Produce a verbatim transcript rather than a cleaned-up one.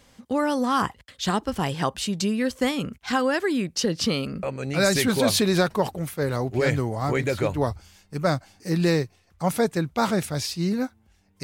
or a lot, Shopify helps you do your thing, however you cha-ching. Oh, Monique, ah, c'est quoi? C'est les accords qu'on fait là au piano. Ouais, hein, oui, d'accord. Toi. Eh ben, elle est, en fait, elle paraît facile.